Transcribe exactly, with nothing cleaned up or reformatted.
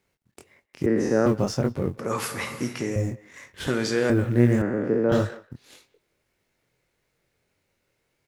que se va a pasar por profe y que no me lleve a los nenes a mi lado.